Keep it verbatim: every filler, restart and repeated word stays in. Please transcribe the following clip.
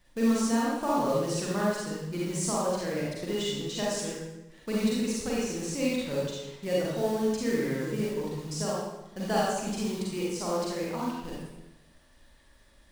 We must now follow Mister Marston in his solitary expedition to Chester. When he took his place in the stagecoach, he had the whole interior of the vehicle to himself, and thus continued to be its solitary occupant.